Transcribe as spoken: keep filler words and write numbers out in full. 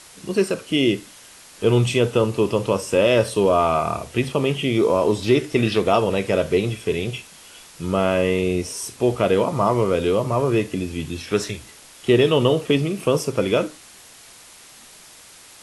Não sei se é porque eu não tinha tanto, tanto acesso a... Principalmente a, os jeitos que eles jogavam, né? Que era bem diferente. Mas... Pô, cara, eu amava, velho. Eu amava ver aqueles vídeos. Tipo assim, querendo ou não, fez minha infância, tá ligado?